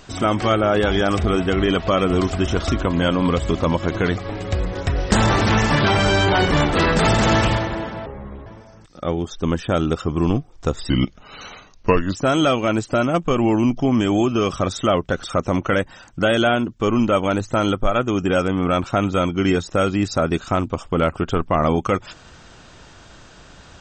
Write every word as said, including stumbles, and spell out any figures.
اسلام پاله یاغیانو سره د جګړې لپاره د روس د شخصي کمپنیانو مرستو ته مخه کړې او اوس د مشال د خبرونو تفصیل. پاکستان له افغانستانه پر وړونکو میوو د خرڅلاو ټکس ختم کړی. دا اعلان پرون د افغانستان لپاره د وزیر اعظم عمران خان ځانګړي استازي صادق خان په خپل ټویټر پاڼه وکړ.